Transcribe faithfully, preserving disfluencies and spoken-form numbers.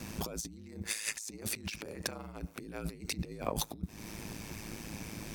Brasilien. Sehr viel später hat Bela Reti, der ja auch gut